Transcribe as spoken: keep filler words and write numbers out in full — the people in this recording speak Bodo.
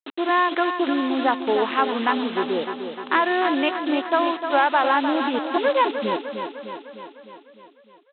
फोरा गावसोरनि मुजाखौ हाब्रु नांहोजोबो आरो नेक्स्ट मेचआव सोआबालानो बेखौनो गानफिनो